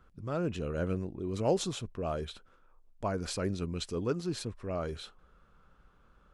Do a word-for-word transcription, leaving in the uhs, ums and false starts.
The manager evidently was also surprised by the signs of Mister Lindsay's surprise.